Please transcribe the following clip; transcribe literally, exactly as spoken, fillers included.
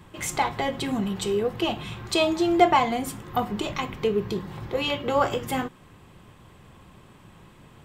एक स्ट्रैटेजी होनी चाहिए। Okay, changing the balance of the activity. तो ये दो एग्जाम्पल